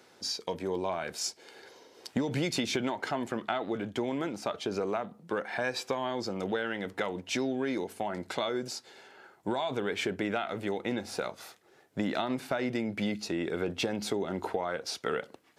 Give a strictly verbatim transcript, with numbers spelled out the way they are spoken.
of your lives. Your beauty should not come from outward adornment such as elaborate hairstyles and the wearing of gold jewelry or fine clothes. Rather, it should be that of your inner self, the unfading beauty of a gentle and quiet spirit.